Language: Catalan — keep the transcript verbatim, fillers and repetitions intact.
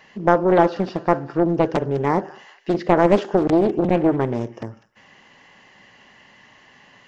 Va volar sense cap rumb determinat fins que va descobrir una llumeneta.